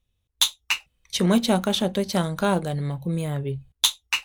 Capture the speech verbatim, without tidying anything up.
kimwe kya kashatu ekya nkaaga ni makumi abiri.